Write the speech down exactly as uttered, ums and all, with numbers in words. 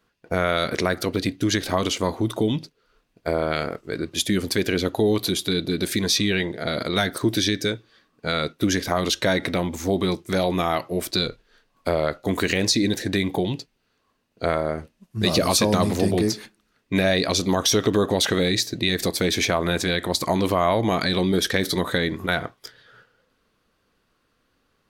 Uh, het lijkt erop dat die toezichthouders wel goed komt. Uh, het bestuur van Twitter is akkoord, dus de, de, de financiering uh, lijkt goed te zitten. Uh, toezichthouders kijken dan bijvoorbeeld wel naar of de uh, concurrentie in het geding komt. Uh, nou, weet je, als het nou niet, bijvoorbeeld... Nee, als het Mark Zuckerberg was geweest, die heeft al twee sociale netwerken, was het een ander verhaal. Maar Elon Musk heeft er nog geen. Nou ja.